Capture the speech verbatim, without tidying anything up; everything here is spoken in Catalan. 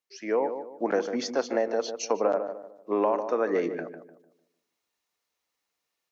unes vistes netes sobre l'Horta de Lleida.